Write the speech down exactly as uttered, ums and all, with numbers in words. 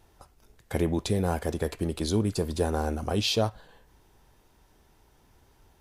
Karibu tena katika kipindi kizuri cha vijana na maisha.